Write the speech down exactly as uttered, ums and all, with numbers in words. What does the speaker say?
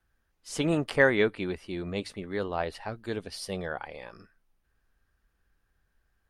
Singing karaoke with you makes me realize how good of a singer I am.